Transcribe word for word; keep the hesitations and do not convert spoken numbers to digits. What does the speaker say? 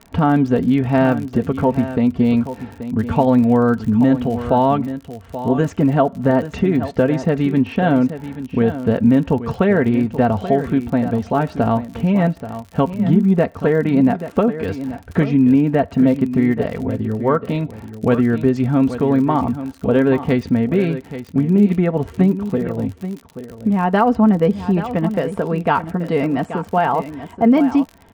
Times that you have difficulty thinking, recalling words, mental fog, well, this can help that too. Studies have even shown with that mental clarity that a whole food plant-based lifestyle can help give you that clarity and that focus, because you need that to make it through your day. Whether you're working, whether you're a busy homeschooling mom, whatever the case may be, we need to be able to think clearly. Yeah, that was one of the huge benefits that we got from doing this as well. And then